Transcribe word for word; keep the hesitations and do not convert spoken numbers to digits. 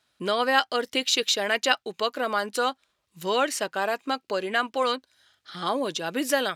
नव्या अर्थीक शिक्षणाच्या उपक्रमांचो व्हड सकारात्मक परिणाम पळोवन हांव अजापीत जालां.